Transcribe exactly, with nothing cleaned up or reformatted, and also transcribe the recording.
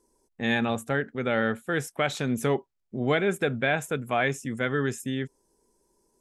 And I'll start with our first question. So what is the best advice you've ever received